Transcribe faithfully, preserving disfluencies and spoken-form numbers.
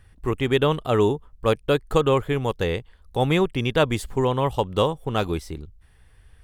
প্ৰতিবেদন আৰু প্ৰত্যক্ষদৰ্শীৰ মতে কমেও তিনিটা বিস্ফোৰণৰ শব্দ শুনা গৈছিল।